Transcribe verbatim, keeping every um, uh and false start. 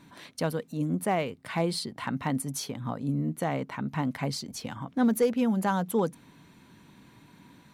叫做赢在开始谈判之前，赢在谈判开始前。那么这一篇文章的作者